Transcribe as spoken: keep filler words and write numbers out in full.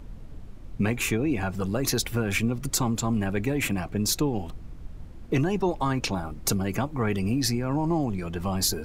Make sure you have the latest version of the TomTom navigation app installed. Enable iCloud to make upgrading easier on all your devices.